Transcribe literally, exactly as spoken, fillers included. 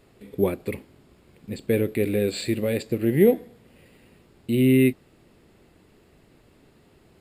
cuatro. Espero que les sirva este review y